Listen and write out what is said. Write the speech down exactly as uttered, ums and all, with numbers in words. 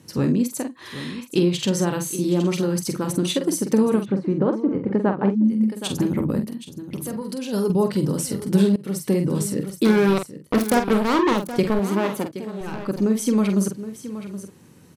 своє місце, і що зараз є можливості класно вчитися. Ти говорив про свій досвід, і ти казав, а що з ним робити? І це був дуже глибокий досвід, дуже непростий досвід. І ось ця програма, яка називається «Як». От ми всі можемо